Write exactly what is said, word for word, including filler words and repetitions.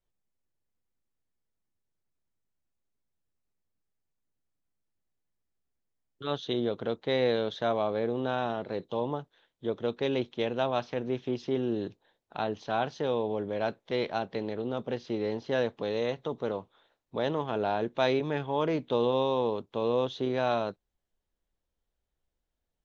No, sí, yo creo que, o sea, va a haber una retoma. Yo creo que la izquierda va a ser difícil alzarse o volver a, te- a tener una presidencia después de esto, pero bueno, ojalá el país mejore y todo, todo siga.